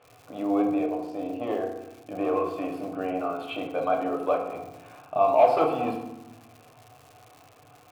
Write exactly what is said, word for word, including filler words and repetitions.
you would be able to see here, you'd be able to see some green on his cheek that might be reflecting. Um, also, if you use